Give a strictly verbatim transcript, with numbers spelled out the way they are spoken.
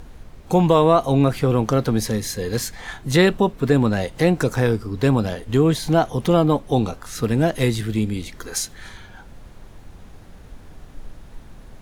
こんばんは、音楽評論家の富澤一世です。 ジェイポップ でもない演歌歌謡曲でもない良質な大人の音楽、それがエイジフリーミュージックです。